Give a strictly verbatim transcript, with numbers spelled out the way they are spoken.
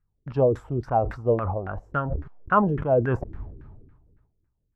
جاسوس افزارها هستند. همونجور که از اسم